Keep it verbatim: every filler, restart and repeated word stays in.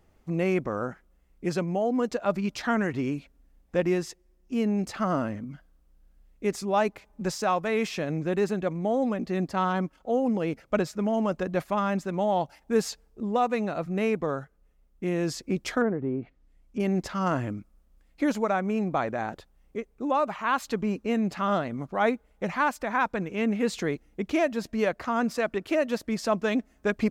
neighbor is a moment of eternity that is in time. It's like the salvation that isn't a moment in time only, but it's the moment that defines them all. This loving of neighbor is eternity in time. Here's what I mean by that. It, love has to be in time, right? It has to happen in history. It can't just be a concept. It can't just be something that people